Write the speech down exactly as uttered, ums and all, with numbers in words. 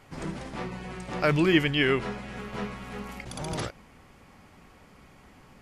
I believe in you.